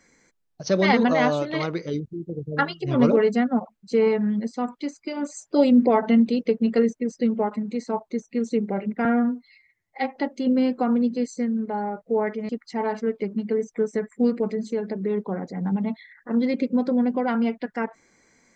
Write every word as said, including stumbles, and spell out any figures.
আচ্ছা হ্যাঁ, বন্ধু, মানে আহ আসলে তোমার এই বিষয়ে তো কথা আমি বললাম। কি হ্যাঁ, মনে বলো। করি জানো, যে সফট স্কিলস তো ইম্পর্টেন্টই, টেকনিক্যাল স্কিলস তো ইম্পর্টেন্টই, সফট স্কিলস ইম্পর্টেন্ট। কারণ একটা টিমে কমিউনিকেশন বা কোঅর্ডিনেশন ছাড়া আসলে টেকনিক্যাল স্কিলস এর ফুল পটেনশিয়ালটা বের করা যায় না। মানে আমি যদি ঠিক মতো মনে করো, আমি একটা কাজ